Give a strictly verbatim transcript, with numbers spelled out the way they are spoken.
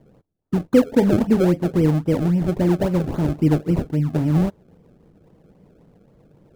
Il tocco morbido e potente, univocalità versatile e spontanea